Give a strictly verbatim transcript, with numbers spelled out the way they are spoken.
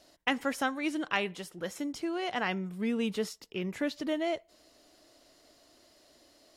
And for some reason, I just listen to it and I'm really just interested in it.